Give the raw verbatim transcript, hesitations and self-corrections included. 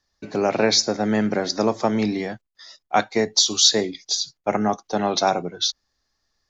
Tot i que la resta de membres de la família, aquests ocells pernocten als arbres.